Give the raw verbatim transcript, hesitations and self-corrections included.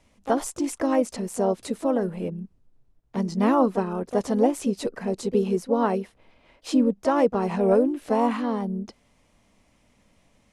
thus disguised herself to follow him, and now vowed that unless he took her to be his wife, she would die by her own fair hand.